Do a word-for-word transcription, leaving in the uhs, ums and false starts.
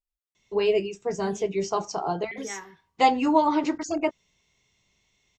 way that you've presented yourself to others, Yeah. then you will one hundred percent get